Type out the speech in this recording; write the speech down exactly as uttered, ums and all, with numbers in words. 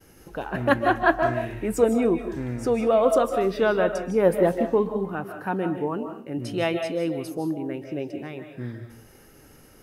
Mm. It's on you. Mm. So you are also have to ensure that, yes, there are people who have come and gone, and mm. T I T I was formed in nineteen ninety-nine. Mm.